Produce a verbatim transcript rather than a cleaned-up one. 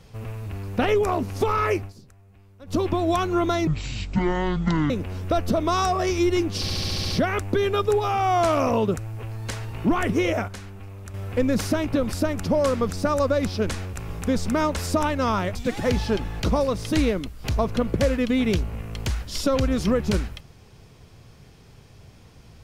They will fight until but one remains standing. The tamale-eating champion of the world. Right here, in this sanctum sanctorum of salivation, this Mount Sinai Mastication Colosseum of competitive eating. So it is written.